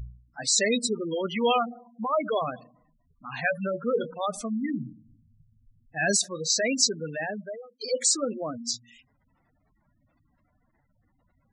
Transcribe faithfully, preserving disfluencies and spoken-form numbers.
I say to the Lord, you are my God. I have no good apart from you. As for the saints in the land, they are the excellent ones.